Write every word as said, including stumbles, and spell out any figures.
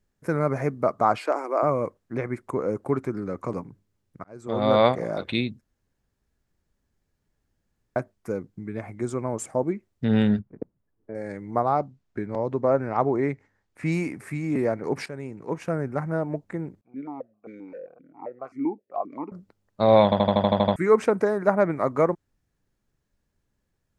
اللي انا بحب بعشقها بقى لعبة كو- كرة القدم. أنا عايز اقول لك اه آه، اكيد. ساعات بنحجزه انا واصحابي امم. آه، ملعب، بنقعدوا بقى نلعبوا ايه، في في يعني اوبشنين، اوبشن اللي احنا ممكن نلعب آه، على المغلوب على الارض، اه. في اوبشن تاني اللي احنا بنأجره